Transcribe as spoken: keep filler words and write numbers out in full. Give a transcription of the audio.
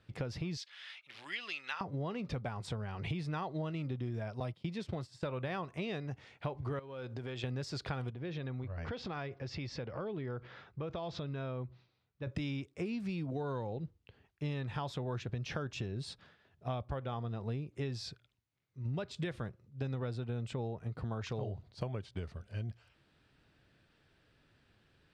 because he's really not wanting to bounce around. He's not wanting to do that. Like, he just wants to settle down and help grow a division. This is kind of a division. And we, right. Chris and I, as he said earlier, both also know that the A V world in house of worship, in churches uh, predominantly, is much different than the residential and commercial. Oh, so much different. And